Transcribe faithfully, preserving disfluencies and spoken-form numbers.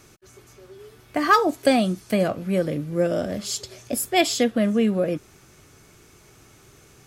The whole thing felt really rushed, especially when we were